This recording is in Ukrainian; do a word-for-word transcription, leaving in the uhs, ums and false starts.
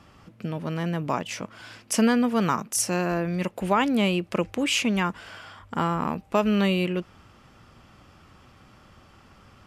новини не бачу. Це не новина, це міркування і припущення певної людини.